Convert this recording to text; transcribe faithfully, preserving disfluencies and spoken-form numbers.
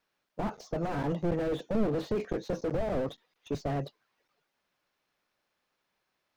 "That's the man who knows all the secrets of the world," she said.